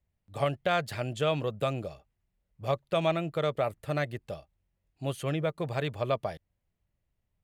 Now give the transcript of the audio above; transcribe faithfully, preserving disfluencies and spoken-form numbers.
ଘଣ୍ଟା ଝାଞ୍ଜ ମୃଦଙ୍ଗ, ଭକ୍ତମାନଙ୍କର ପ୍ରାର୍ଥନା ଗୀତ, ମୁଁ ଶୁଣିବାକୁ ଭାରି ଭଲପାଏ ।